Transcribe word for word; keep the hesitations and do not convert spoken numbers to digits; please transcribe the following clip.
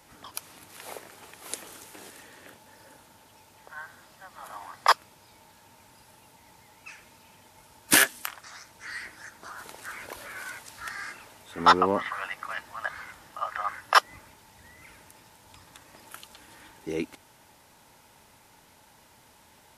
That was really quick, wasn't it? Well done. The eight.